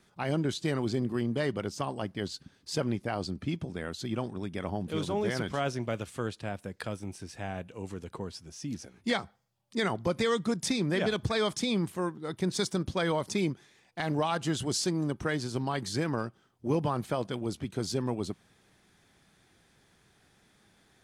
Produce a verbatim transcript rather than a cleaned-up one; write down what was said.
I understand it was in Green Bay, but it's not like there's seventy thousand people there, so you don't really get a home field advantage. It was only advantage. surprising by the first half that Cousins has had over the course of the season. Yeah, you know, but they're a good team. They've yeah. been a playoff team for a consistent playoff team, and Rodgers was singing the praises of Mike Zimmer. Wilbon felt it was because Zimmer was a